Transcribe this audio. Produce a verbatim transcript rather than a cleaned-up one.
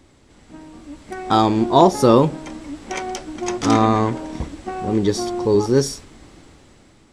Um, also, uh, let me just close this.